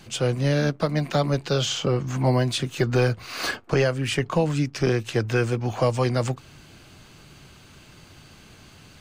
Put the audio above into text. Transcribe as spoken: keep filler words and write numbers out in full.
Nie pamiętamy też w momencie, kiedy pojawił się COVID, kiedy wybuchła wojna w Ukrainie.